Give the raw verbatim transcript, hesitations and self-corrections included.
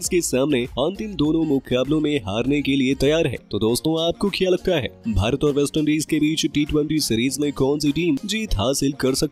के सामने अंतिम दोनों मुकाबलों में हारने के लिए तैयार है। तो दोस्तों आपको क्या लगता है, भारत और वेस्टइंडीज के बीच टी ट्वेंटी सीरीज में कौन सी टीम जीत हासिल कर सकती है?